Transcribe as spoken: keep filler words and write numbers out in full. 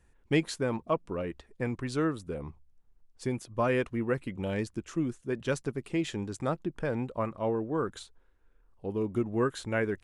makes them upright and preserves them, since by it we recognize the truth that justification does not depend on our works, although good works neither